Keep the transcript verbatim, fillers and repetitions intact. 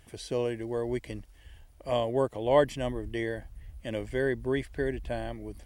facility to where we can uh, work a large number of deer in a very brief period of time with